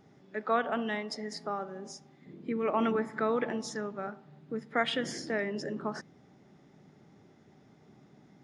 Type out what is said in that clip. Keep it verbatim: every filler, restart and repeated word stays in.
a God unknown to his fathers, he will honor with gold and silver, with precious stones and costly